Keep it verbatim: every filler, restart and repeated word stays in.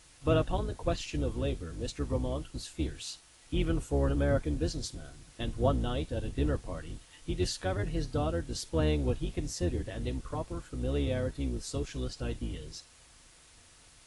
But upon the question of labor, Mister Vermont was fierce, even for an American businessman, and one night at a dinner party, he discovered his daughter displaying what he considered an improper familiarity with socialist ideas.